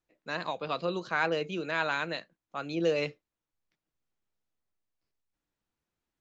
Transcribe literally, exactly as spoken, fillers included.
นะออกไปขอโทษลูกค้าเลยที่อยู่หน้าร้านเนี่ยตอนนี้เลย